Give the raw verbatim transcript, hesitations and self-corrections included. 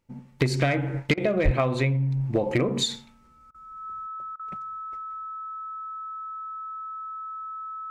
describe data warehousing workloads.